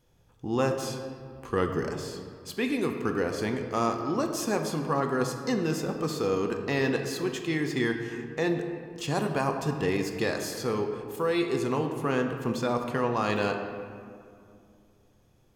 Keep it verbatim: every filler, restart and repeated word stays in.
Let's progress. Speaking of progressing, uh, let's have some progress in this episode and switch gears here and chat about today's guest. So, Frey is an old friend from South Carolina.